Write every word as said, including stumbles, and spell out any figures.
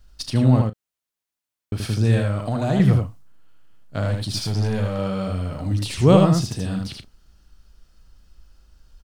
question euh, se faisait euh, en live, euh, qui se faisait euh, en multijoueur, hein, c'était un petit